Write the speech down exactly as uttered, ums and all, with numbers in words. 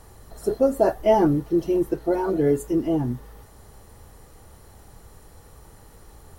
Suppose that "M" contains the parameters in "M".